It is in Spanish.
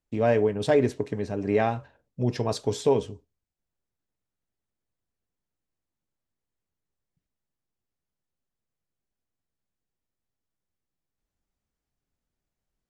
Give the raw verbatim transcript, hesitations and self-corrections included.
iba de Buenos Aires porque me saldría mucho más costoso.